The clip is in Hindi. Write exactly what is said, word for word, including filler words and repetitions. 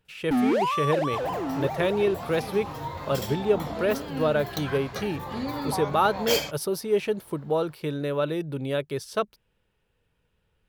शेफ़ील्ड शहर में नथानिएल क्रेसविक और विलियम प्रेस्ट द्वारा की गई थी, उसे बाद में एसोसिएशन फ़ुटबॉल खेलने वाले दुनिया के सब